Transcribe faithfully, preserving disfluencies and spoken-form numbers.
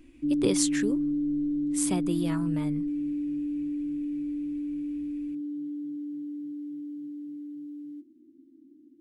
"It is true," said the young man.